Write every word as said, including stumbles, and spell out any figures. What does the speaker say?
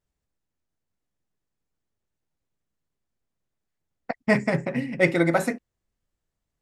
Es que lo que pasa es